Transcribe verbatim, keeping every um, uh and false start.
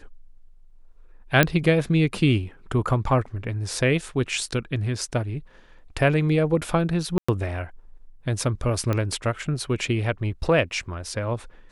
And he gave me a key to a compartment in the safe which stood in his study, telling me I would find his will there, and some personal instructions which he had me pledge myself